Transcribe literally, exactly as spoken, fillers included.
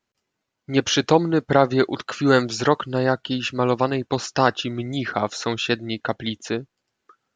"Nieprzytomny prawie utkwiłem wzrok na jakiejś malowanej postaci mnicha w sąsiedniej kaplicy."